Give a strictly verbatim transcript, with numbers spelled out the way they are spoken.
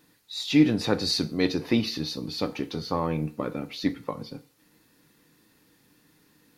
Students had to submit a thesis on the subject assigned by their supervisor.